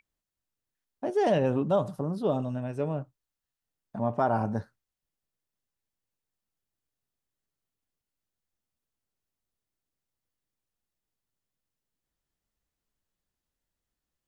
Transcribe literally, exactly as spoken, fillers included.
Mas é, não, tô falando zoando, né? Mas é uma, é uma parada.